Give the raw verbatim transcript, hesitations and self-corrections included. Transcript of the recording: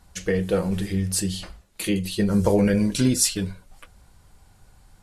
Später unterhielt sich Gretchen am Brunnen mit Lieschen.